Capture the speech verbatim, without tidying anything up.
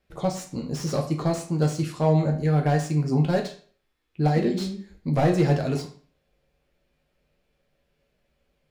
Kosten? Ist es auf die Kosten, dass die Frau an ihrer geistigen Gesundheit leidet, mhm. weil sie halt alles